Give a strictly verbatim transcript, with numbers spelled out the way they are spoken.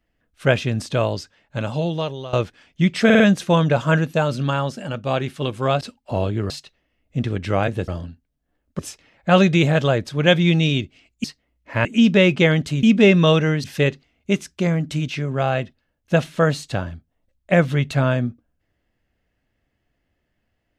fresh installs, and a whole lot of love, you transformed one hundred thousand miles and a body full of rust, all your rust, into a drive that's own. L E D headlights, whatever you need. eBay guaranteed. eBay Motors fit. It's guaranteed your ride the first time, every time.